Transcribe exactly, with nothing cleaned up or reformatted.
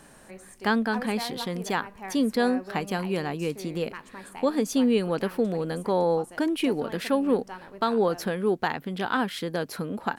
刚刚开始身价，竞争还将越来越激烈。我很幸运，我的父母能够根据我的收入帮我存入百分之二十的存款。